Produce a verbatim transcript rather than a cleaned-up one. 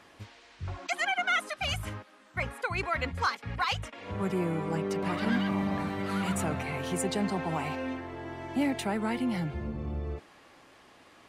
Isn't it a masterpiece? Great storyboard and plot, right? Would you like to pet him? It's okay, he's a gentle boy. Here, try riding him.